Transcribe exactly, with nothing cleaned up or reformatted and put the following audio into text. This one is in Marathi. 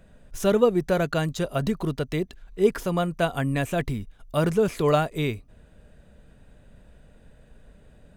सर्व वितरकांच्या अधिकृततेत एकसमानता आणण्यासाठी अर्ज सोळा ए.